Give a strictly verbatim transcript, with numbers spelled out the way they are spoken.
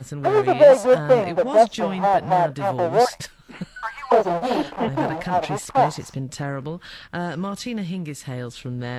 and where he is. Um, it was joined but now divorced. They've had a country split. It's been terrible. Uh, Martina Hingis hails from there.